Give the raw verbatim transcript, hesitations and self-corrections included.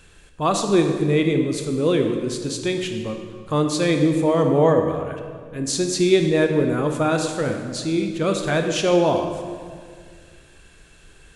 Possibly the Canadian was familiar with this distinction, but Conseil knew far more about it, and since he and Ned were now fast friends, he just had to show off.